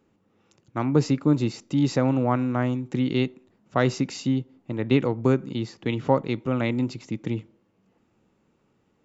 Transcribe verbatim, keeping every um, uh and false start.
number sequence is T seven one nine three eight five six C and date of birth is twenty four April nineteen sixty three